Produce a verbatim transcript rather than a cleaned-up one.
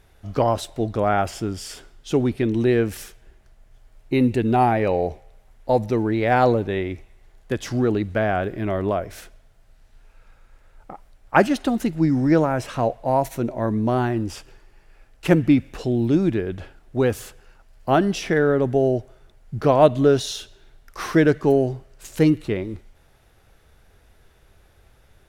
gospel glasses so we can live in denial of the reality that's really bad in our life. I just don't think we realize how often our minds can be polluted with uncharitable, godless, critical thinking